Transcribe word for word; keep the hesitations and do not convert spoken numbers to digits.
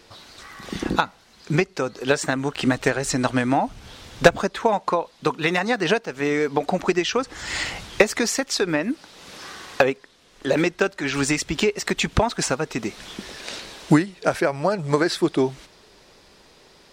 Ah, méthode, là c'est un mot qui m'intéresse énormément. D'après toi encore, donc l'année dernière déjà tu avais bon, compris des choses. Est-ce que cette semaine, avec la méthode que je vous ai expliquée, est-ce que tu penses que ça va t'aider ? Oui, à faire moins de mauvaises photos.